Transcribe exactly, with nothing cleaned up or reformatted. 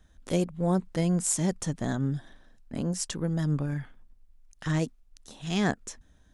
They'd want things said to them, things to remember. I can't.